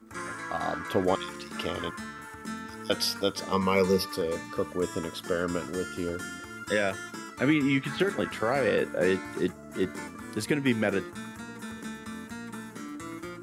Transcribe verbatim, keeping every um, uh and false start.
um, to one empty cannon. That's that's on my list to cook with and experiment with here. Yeah, I mean, you can certainly try it. It it it it's going to be meta